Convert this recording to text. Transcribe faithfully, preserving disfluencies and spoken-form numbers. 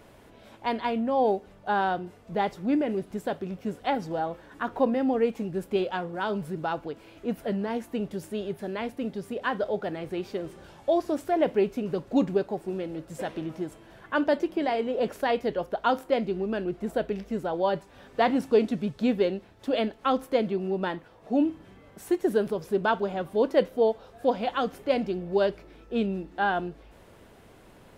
And I know um, that women with disabilities as well are commemorating this day around Zimbabwe. It's a nice thing to see. It's a nice thing to see other organizations also celebrating the good work of women with disabilities. I'm particularly excited of the Outstanding Women with Disabilities Award that is going to be given to an outstanding woman whom citizens of Zimbabwe have voted for for her outstanding work in um,